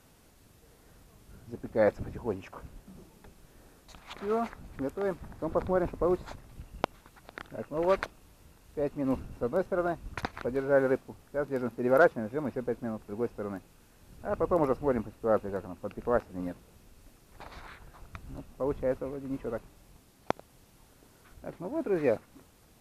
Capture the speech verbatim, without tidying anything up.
Запекается потихонечку. Все, готовим. Потом посмотрим, что получится. Так, ну вот, пять минут с одной стороны подержали рыбку. Сейчас держим, переворачиваем, ждем еще пять минут с другой стороны. А потом уже смотрим по ситуации, как она подпеклась или нет. Ну, получается вроде ничего так. Так, ну вот, друзья,